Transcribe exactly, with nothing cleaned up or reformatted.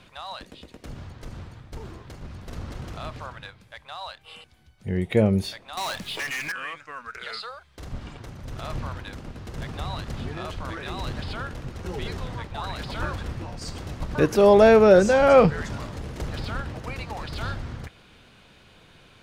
Acknowledged. Affirmative. Acknowledged. Here he comes. Acknowledged. Affirmative. Yes, sir. Affirmative. Acknowledged. Affirmative. Acknowledged. Yes, sir. Vehicle acknowledged, sir. It's all over. No.